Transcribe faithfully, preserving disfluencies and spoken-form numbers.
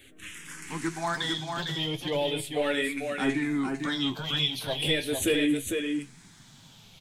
Well, good morning. Good morning. Good to be with you all this morning. I do, I do bring you greetings from Kansas City. Kansas City.